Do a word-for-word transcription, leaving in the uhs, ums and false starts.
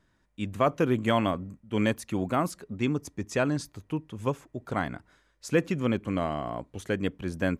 и двата региона, Донецк и Луганск, да имат специален статут в Украйна. След идването на последния президент